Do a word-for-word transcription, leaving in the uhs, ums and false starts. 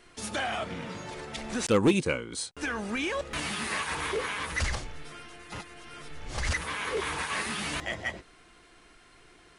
Them! The Doritos. They're real?